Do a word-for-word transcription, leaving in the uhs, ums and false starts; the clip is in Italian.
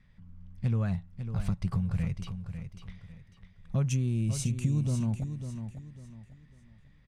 E lo è, e lo a, è fatti concreti. a fatti concreti. Oggi, Oggi si chiudono, si chiudono